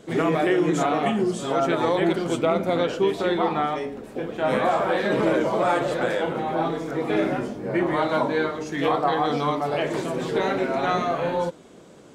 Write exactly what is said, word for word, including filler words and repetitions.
C'è l'occhio spudata la sciutta e non ha. Bibi alla dea, si occhio e non ha.